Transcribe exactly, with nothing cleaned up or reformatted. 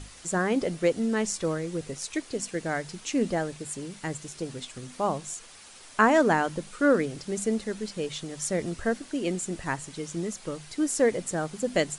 designed and written my story with the strictest regard to true delicacy, as distinguished from false, I allowed the prurient misinterpretation of certain perfectly innocent passages in this book to assert itself as offensive